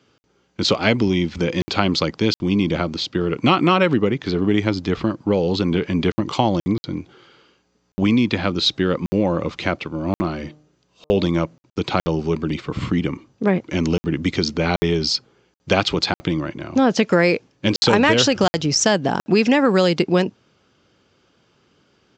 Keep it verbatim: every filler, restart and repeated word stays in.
And so I believe that in times like this, we need to have the spirit of, not not everybody, because everybody has different roles and, and different callings, and we need to have the spirit more of Captain Moroni holding up the title of liberty for freedom, right, and liberty, because that is that's what's happening right now. No, it's a great. And so I'm actually glad you said that. We've never really did, went